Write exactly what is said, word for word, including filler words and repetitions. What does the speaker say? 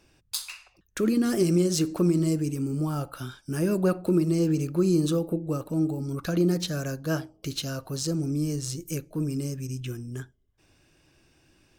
Tulina emyezi kkumi n'ebiri mu mwaka naye ogw'ekkumi n'ebiri guyinza okuggwako ng'omuntu talina ky'alaga nti kyakoze mu myezi ekkumi n'ebiri gyonna.